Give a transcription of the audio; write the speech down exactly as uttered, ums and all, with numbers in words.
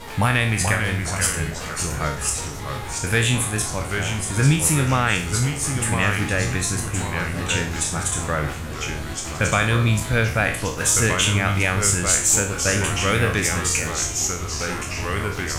My name is Gavin Preston, your host. The vision for this podcast is a meeting of minds between everyday business people and the journey to master growth. They're by no means perfect, but they're searching out the answers so that they can grow their business.